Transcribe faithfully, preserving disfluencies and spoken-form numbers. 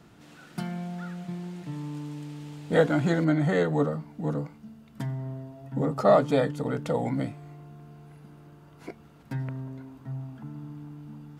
They had done hit him in the head with a with a with a carjack, so they told me.